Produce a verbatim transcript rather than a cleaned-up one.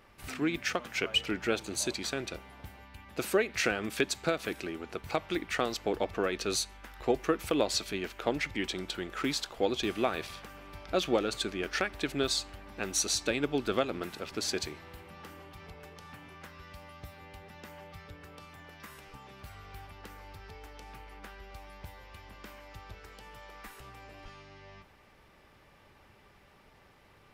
three truck trips through Dresden city centre. The freight tram fits perfectly with the public transport operators' corporate philosophy of contributing to increased quality of life, as well as to the attractiveness and sustainable development of the city.